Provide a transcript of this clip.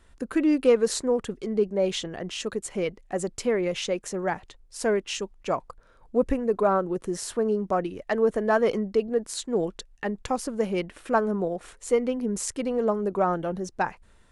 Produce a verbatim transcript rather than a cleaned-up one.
The kudu gave a snort of indignation and shook its head, as a terrier shakes a rat. So it shook Jock, whipping the ground with his swinging body, and with another indignant snort and toss of the head flung him off, sending him skidding along the ground on his back.